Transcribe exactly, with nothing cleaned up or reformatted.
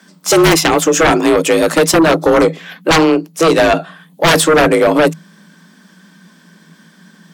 现在想要出去玩的朋友，觉得可以趁着国旅，让自己的外出的旅游会